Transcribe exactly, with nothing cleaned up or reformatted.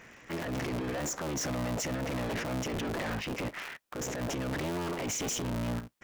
Altri due vescovi sono menzionati nelle fonti agiografiche, Costantino primo e Sisinio.